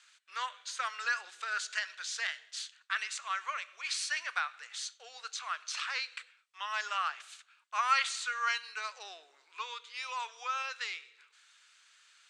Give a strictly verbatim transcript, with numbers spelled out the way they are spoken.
not some little first ten percent. And it's ironic, we sing about this all the time. Take my life, I surrender all. Lord, you are worthy.